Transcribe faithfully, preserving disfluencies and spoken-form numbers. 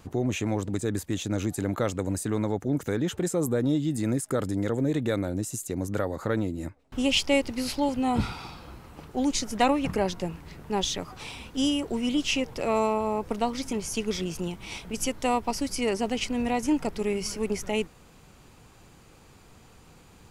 Помощь может быть обеспечена жителям каждого населенного пункта лишь при создании единой скоординированной региональной системы здравоохранения. Я считаю, это, безусловно, улучшит здоровье граждан наших и увеличит э, продолжительность их жизни. Ведь это, по сути, задача номер один, которая сегодня стоит